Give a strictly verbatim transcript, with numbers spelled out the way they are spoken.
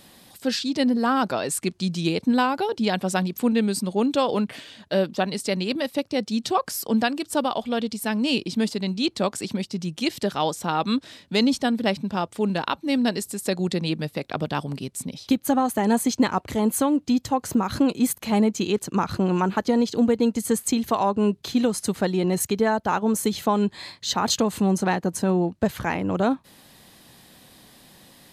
verschiedene Lager. Es gibt die Diätenlager, die einfach sagen, die Pfunde müssen runter und äh, dann ist der Nebeneffekt der Detox. Und dann gibt es aber auch Leute, die sagen, nee, ich möchte den Detox, ich möchte die Gifte raushaben. Wenn ich dann vielleicht ein paar Pfunde abnehme, dann ist das der gute Nebeneffekt, aber darum geht es nicht. Gibt es aber aus deiner Sicht eine Abgrenzung? Detox machen ist keine Diät machen. Man hat ja nicht unbedingt dieses Ziel vor Augen, Kilos zu verlieren. Es geht ja darum, sich von Schadstoffen und so weiter zu befreien, oder?